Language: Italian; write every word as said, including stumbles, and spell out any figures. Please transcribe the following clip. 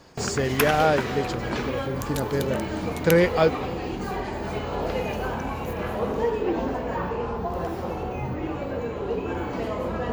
Serie A, invece ha battuto la Fiorentina per tre al